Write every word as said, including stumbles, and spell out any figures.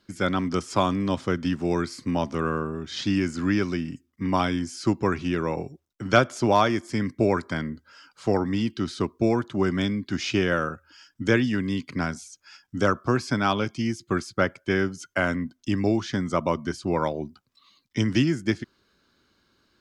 And I'm the son of a divorced mother. She is really my superhero. That's why it's important for me to support women to share their uniqueness, their personalities, perspectives, and emotions about this world. In these difficult